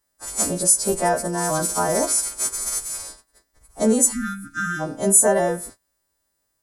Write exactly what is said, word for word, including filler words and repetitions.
Let me just take out the nylon pliers. And these have, um, instead of